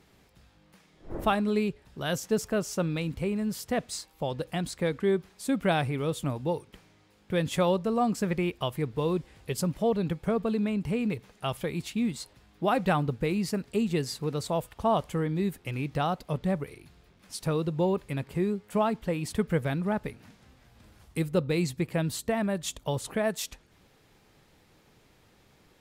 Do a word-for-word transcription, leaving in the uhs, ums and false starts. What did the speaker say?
Finally, let's discuss some maintenance tips for the Emsker Group Supra Hero snowboard. To ensure the longevity of your board, it's important to properly maintain it after each use. Wipe down the base and edges with a soft cloth to remove any dirt or debris. Store the board in a cool, dry place to prevent wrapping. If the base becomes damaged or scratched,